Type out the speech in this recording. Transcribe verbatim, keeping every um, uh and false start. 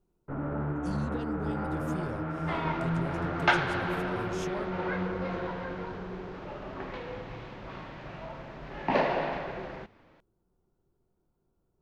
Even when you feel that your expectations are falling short,